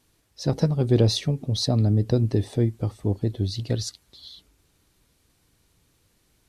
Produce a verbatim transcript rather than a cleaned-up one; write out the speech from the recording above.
Certaines révélations concernent la méthode des feuilles perforées de Zygalski.